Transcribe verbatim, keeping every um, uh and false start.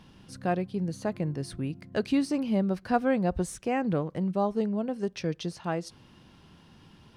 Skarekin the Second this week, accusing him of covering up a scandal involving one of the church's highest